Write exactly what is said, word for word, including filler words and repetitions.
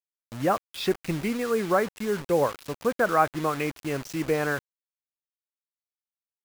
Yep, shipped conveniently right to your door. So click that Rocky Mountain A T M C banner.